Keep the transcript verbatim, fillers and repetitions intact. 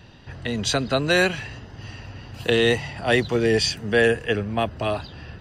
en Santander. Eh, ahí puedes ver el mapa